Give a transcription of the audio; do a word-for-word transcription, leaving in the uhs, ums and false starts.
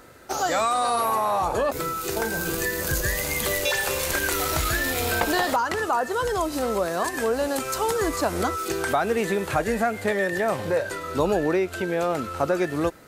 야. 근데 마늘을 마지막에 넣으시는 거예요? 원래는 처음에 넣지 않나? 마늘이 지금 다진 상태면요. 네. 너무 오래 익히면 바닥에 눌러